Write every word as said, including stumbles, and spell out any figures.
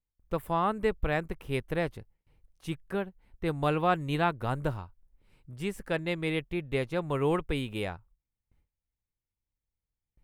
तफान दे परैंत्त खेतरै च चिक्कड़ ते मलबा निरा गंद हा, जिस कन्नै मेरे ढिड्डै च मरोड़ पेई गेआ।